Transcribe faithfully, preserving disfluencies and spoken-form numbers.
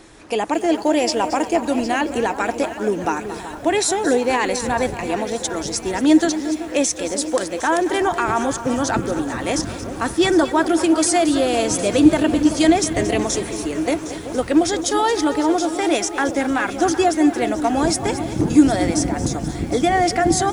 que la parte del core es la parte abdominal y la parte lumbar. Por eso lo ideal es, una vez hayamos hecho los estiramientos, es que después de cada entreno hagamos unos abdominales. Haciendo cuatro o cinco series de veinte repeticiones tendremos suficiente. Lo que hemos hecho es, lo que vamos a hacer es alternar dos días de entreno como este y uno de descanso. El día de descanso